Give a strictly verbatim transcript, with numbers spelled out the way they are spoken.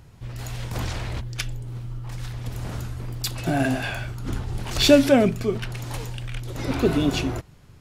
É, já vai um pouco. Um pouco dente.